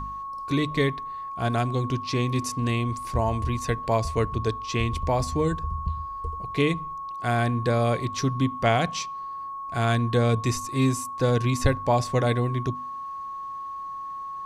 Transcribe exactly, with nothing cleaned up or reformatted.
click it, and I'm going to change its name from reset password to the change password. Okay, and uh, it should be patch, and uh, this is the reset password. I don't need to